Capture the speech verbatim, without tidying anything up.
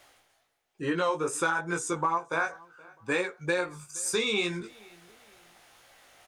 You know the sadness about that? They, they've seen